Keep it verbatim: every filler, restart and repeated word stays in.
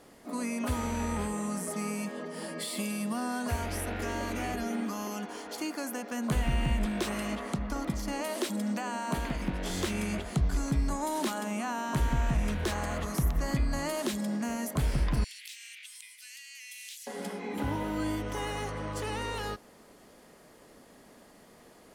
Cu iluzii și mă lași să cad iar în gol. Știi că-s dependente tot ce îmi dai. Și când nu mai ai dragoste nebunesc. Uite